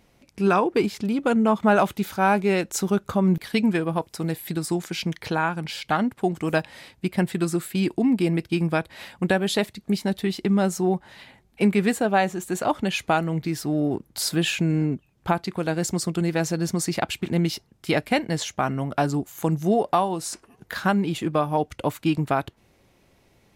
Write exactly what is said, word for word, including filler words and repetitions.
glaube ich, lieber noch mal auf die Frage zurückkommen, kriegen wir überhaupt so einen philosophischen, klaren Standpunkt oder wie kann Philosophie umgehen mit Gegenwart? Und da beschäftigt mich natürlich immer so, in gewisser Weise ist es auch eine Spannung, die so zwischen Partikularismus und Universalismus sich abspielt, nämlich die Erkenntnisspannung. Also von wo aus kann ich überhaupt auf Gegenwart